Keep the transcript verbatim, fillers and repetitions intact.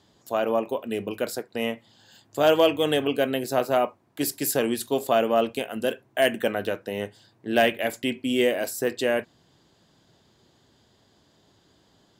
Firewall को enable कर सकते हैं। फायरवॉल को अनेबल करने के साथ साथ आप किस किस सर्विस को फायरवॉल के अंदर ऐड करना चाहते हैं, लाइक एफ टी पी है, एस एच है,